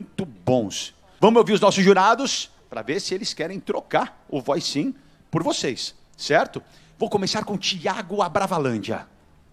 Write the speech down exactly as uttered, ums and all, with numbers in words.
muito bons. Vamos ouvir os nossos jurados para ver se eles querem trocar o Voz Sim por vocês, certo? Vou começar com Tiago Abravalândia.